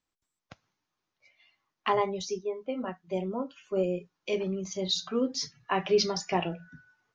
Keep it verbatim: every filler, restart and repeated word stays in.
Al año siguiente, McDermott fue Ebenezer Scrooge a "Christmas Carol".